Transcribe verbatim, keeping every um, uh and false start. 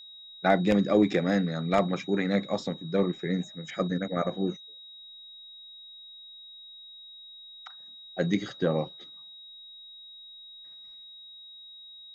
لاعب جامد قوي كمان، يعني لاعب مشهور هناك اصلا في الدوري الفرنسي، مفيش حد هناك ما يعرفوش. اديك اختيارات.